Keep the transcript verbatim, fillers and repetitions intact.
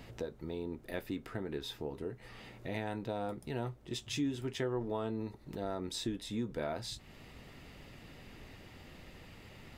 that main F E primitives folder, and um, you know, just choose whichever one um, suits you best.